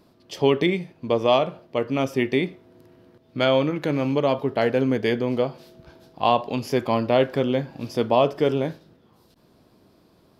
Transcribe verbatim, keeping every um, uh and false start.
छोटी बाज़ार पटना सिटी। मैं ओनर का नंबर आपको टाइटल में दे दूंगा, आप उनसे कांटेक्ट कर लें, उनसे बात कर लें।